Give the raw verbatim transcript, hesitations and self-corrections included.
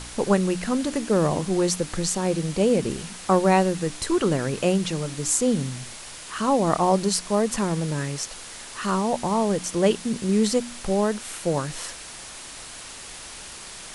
But when we come to the girl who is the presiding deity, or rather the tutelary angel of the scene, how are all discords harmonized? How all its latent music poured forth?